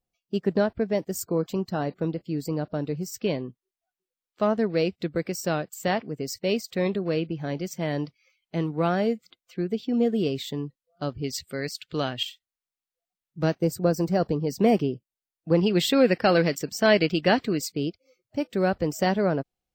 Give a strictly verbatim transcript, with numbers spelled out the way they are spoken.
He could not prevent the scorching tide from diffusing up under his skin. Father Ralph de Briquessart sat with his face turned away behind his hand, and writhed through the humiliation of his first blush. But this wasn't helping his Maggie. When he was sure the color had subsided, he got to his feet, picked her up, and sat her on a